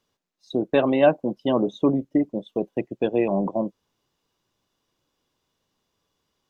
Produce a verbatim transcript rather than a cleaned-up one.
Ce perméa contient le soluté qu'on souhaite récupérer en grande